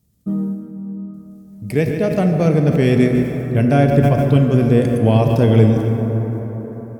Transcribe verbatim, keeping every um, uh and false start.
Greta തൺബർഗ് എന്ന പേര് രണ്ടായിരത്തി പത്തൊൻപതിലെ വാർത്തകളിൽ